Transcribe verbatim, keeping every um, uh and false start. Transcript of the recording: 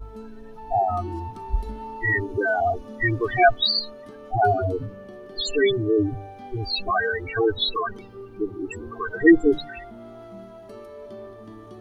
um, and, uh, and perhaps uh, strangely inspiring short story with each recorder. Here's this